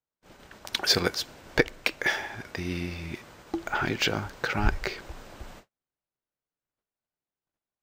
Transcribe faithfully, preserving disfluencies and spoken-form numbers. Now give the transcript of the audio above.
So let's pick the Hydra crack.